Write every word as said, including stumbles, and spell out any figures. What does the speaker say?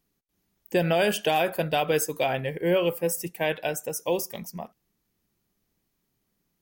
Der neue Stahl kann dabei sogar eine höhere Festigkeit als das Ausgangsmatt.